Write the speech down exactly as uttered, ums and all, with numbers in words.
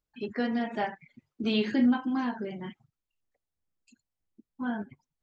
พี่ก็น่าจะดีขึ้นมากๆเลยนะว่า